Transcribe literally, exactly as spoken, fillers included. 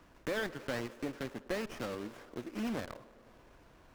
Their interface, the interface that they chose, was email.